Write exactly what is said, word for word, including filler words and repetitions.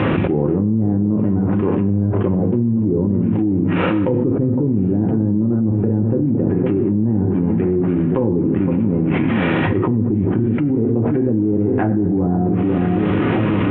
fuori ogni anno nascono un milione di cui ottocentomila non hanno speranza di vita perché nascono dei poveri strumenti e comunque di strutture ospedaliere adeguate.